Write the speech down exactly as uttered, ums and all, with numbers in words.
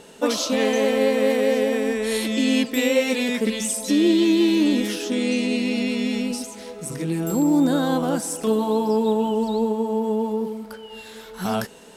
И перекрестившись, взгляну на восток, а